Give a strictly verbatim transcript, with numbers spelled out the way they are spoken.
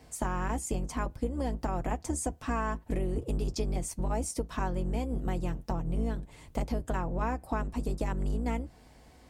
ษาเสียงชาวพื้นเมืองต่อรัฐสภาหรือ Indigenous Voice to Parliament มาอย่างต่อเนื่องแต่เธอกล่าวว่าความพยายามนี้นั้น